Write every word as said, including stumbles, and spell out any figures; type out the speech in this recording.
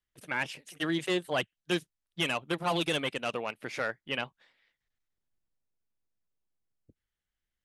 Smash series is, like there's you know, they're probably gonna make another one for sure, you know.